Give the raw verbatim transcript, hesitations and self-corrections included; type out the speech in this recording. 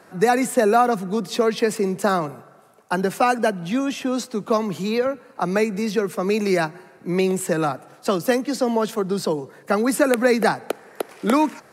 there is a lot of good churches in town. And the fact that you choose to come here and make this your familia means a lot. So thank you so much for doing so. Can we celebrate that? Look.